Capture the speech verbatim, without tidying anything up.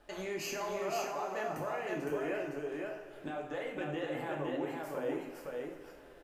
You showed up. I've been praying to you. Now David didn't have a weak faith.